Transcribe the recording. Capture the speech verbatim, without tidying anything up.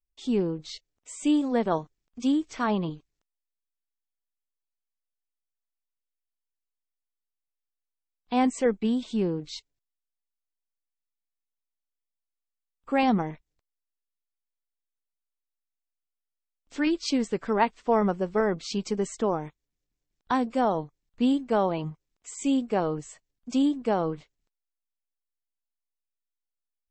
huge. C little. D tiny. Answer B huge. Grammar. three. Choose the correct form of the verb she to the store. A go. B going. C goes. D goed.